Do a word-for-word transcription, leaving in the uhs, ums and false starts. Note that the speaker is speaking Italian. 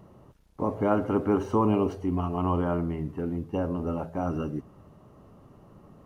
Poche altre persone lo stimavano realmente all'interno della casa di